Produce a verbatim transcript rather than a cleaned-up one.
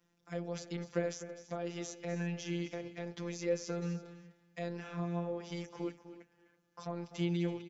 I was impressed by his energy and enthusiasm, and how he could continue